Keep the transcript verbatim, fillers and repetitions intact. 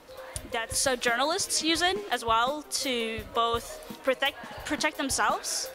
that so journalists use it as well to both protect protect themselves